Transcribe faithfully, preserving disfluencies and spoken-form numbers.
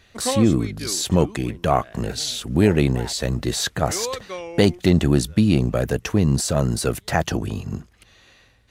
soothes smoky darkness, weariness, and disgust baked into his being by the twin sons of Tatooine.